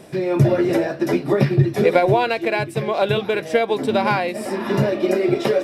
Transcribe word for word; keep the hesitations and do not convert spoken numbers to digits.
If I want, I could add some a little bit of treble to the highs.